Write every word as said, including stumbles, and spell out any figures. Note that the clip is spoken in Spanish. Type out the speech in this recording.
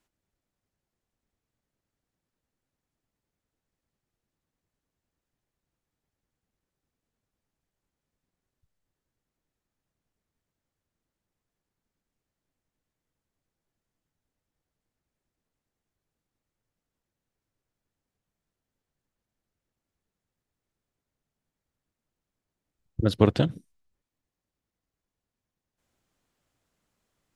Transporte.